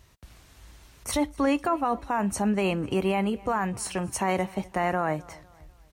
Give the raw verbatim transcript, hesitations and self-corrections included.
Treblu gofal plant am ddim i rieni blant rhwng tair a phedair oed.